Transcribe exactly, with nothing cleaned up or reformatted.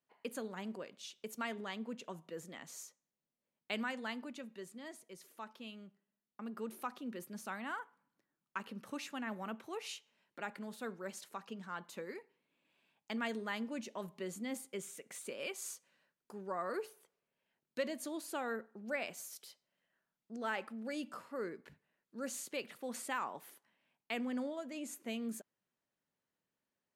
it's a language. It's my language of business. And my language of business is fucking, I'm a good fucking business owner. I can push when I want to push, but I can also rest fucking hard too. And my language of business is success, growth, but it's also rest, like recoup, respect for self. And when all of these things